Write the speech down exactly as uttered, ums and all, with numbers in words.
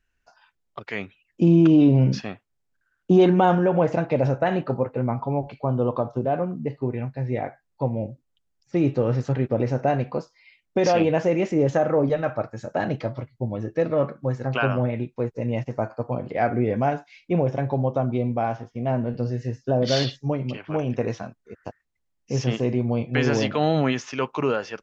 Ok, Y, sí. y el man lo muestran que era satánico, porque el man como que cuando lo capturaron descubrieron que hacía como, sí, todos esos rituales satánicos, pero ahí Sí, en la serie sí desarrollan la parte satánica, porque como es de terror, muestran cómo claro. él pues tenía este pacto con el diablo y demás, y muestran cómo también va asesinando, entonces es, la verdad es muy, muy, Qué muy fuerte. interesante esa, esa Sí. serie, muy, muy Pues así buena. como muy estilo cruda, ¿cierto?